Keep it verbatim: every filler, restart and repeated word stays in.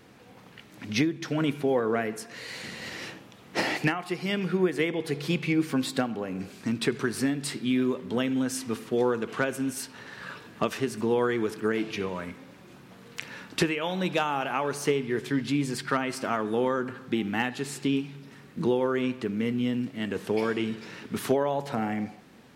Jude twenty-four writes, "Now to him who is able to keep you from stumbling and to present you blameless before the presence of his glory with great joy. To the only God, our Savior, through Jesus Christ our Lord, be majesty, glory, dominion, and authority before all time,